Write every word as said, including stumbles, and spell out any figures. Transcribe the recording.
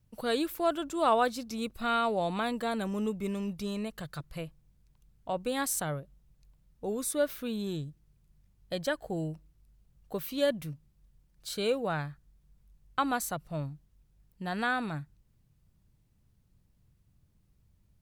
Nkwayifo dodoɔ a wɔagye din paa wɔ ɔman Ghana mu no binom din ne Kakapɛ, Ɔbea Sare, Owusu Afriyie, Agyakow, Kofi Adu, Kyewa, Amasapɔn, Nana Ama,